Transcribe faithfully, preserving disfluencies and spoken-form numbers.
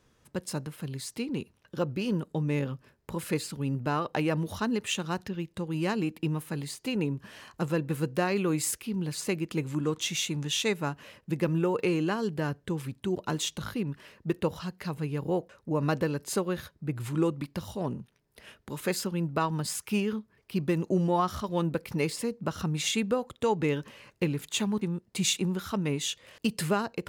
בצד הפלסטיני. רבין, אומר פרופסור ענבר, היה מוכן לפשרה טריטוריאלית עם הפלסטינים, אבל בוודאי לא הסכים לסגת לגבולות שישים ושבע, וגם לא העלה על דעתו ויתור על שטחים בתוך הקו הירוק. הוא עמד על הצורך בגבולות ביטחון. פרופסור ענבר מזכיר כי בנאומו האחרון בכנסת, בחמישי באוקטובר אלף תשע מאות תשעים וחמש, התווה את